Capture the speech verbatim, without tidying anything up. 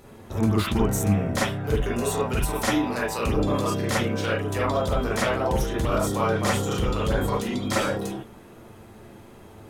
Rumbestutzen. Mit Genuss und mit Zufriedenheit sondern man aus dem Gegenscheid und jammert dann, wenn keiner aufsteht, weil es war im Master und einfach liegen bleibt.